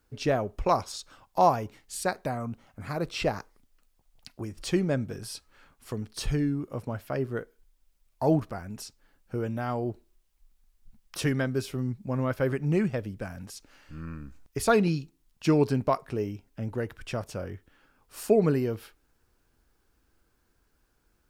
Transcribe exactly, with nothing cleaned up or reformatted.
gel. Plus, I sat down and had a chat with two members from two of my favourite old bands who are now two members from one of my favourite new heavy bands. Mm. It's only Jordan Buckley and Greg Puciato, formerly of